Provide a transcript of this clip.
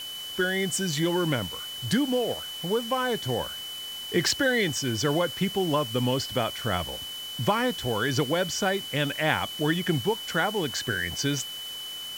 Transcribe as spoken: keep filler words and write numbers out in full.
Experiences you'll remember. Do more with Viator. Experiences are what people love the most about travel. Viator is a website and app where you can book travel experiences